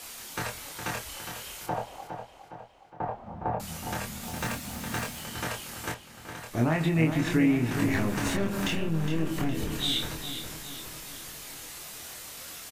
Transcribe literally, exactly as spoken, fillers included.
By nineteen eighty-three, we held thirteen new pilots.